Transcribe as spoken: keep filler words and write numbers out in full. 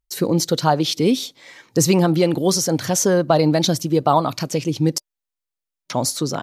für uns total wichtig. Deswegen haben wir ein großes Interesse bei den Ventures, die wir bauen, auch tatsächlich mit Chance zu sein.